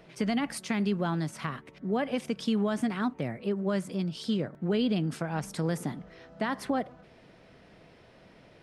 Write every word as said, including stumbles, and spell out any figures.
To the next trendy wellness hack. What if the key wasn't out there? It was in here, waiting for us to listen. That's what